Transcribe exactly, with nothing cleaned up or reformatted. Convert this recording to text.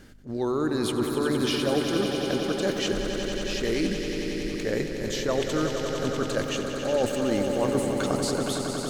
Word is referring to shelter and protection. Shade, okay, and shelter and protection. All three wonderful concepts.